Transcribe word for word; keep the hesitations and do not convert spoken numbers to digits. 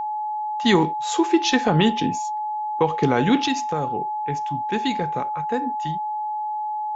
Tio sufiĉe famiĝis, por ke la juĝistaro estu devigata atenti.